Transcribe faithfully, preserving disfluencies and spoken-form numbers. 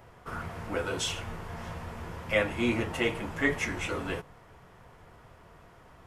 with us, and he had taken pictures of them.